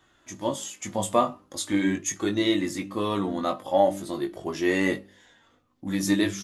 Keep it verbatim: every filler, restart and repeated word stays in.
Tu penses? Tu penses pas? Parce que tu connais les écoles où on apprend en faisant des projets, où les élèves